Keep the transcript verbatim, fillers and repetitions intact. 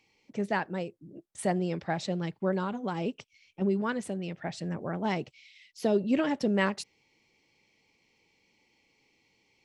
because that might send the impression like we're not alike, and we want to send the impression that we're alike. So you don't have to match